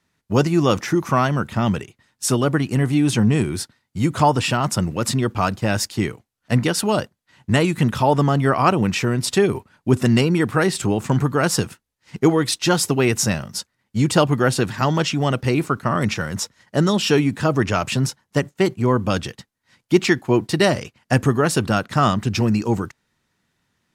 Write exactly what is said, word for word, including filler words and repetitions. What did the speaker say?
Whether you love true crime or comedy, celebrity interviews or news, you call the shots on what's in your podcast queue. And guess what? Now you can call them on your auto insurance too with the Name Your Price tool from Progressive. It works just the way it sounds. You tell Progressive how much you want to pay for car insurance, and they'll show you coverage options that fit your budget. Get your quote today at progressive dot com to join the over